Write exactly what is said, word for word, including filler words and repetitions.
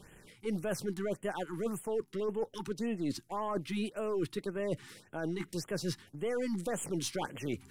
Investment Director at Riverfort Global Opportunities, R G O's ticker there. Uh, Nick discusses their investment strategy